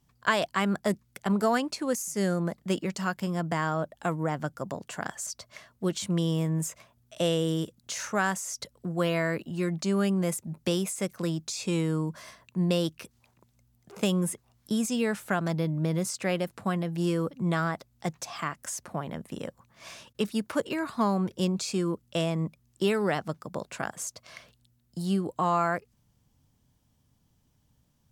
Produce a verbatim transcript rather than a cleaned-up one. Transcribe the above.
I, I'm a, I'm going to assume that you're talking about a revocable trust, which means a trust where you're doing this basically to make things easier from an administrative point of view, not a tax point of view. If you put your home into an irrevocable trust, you are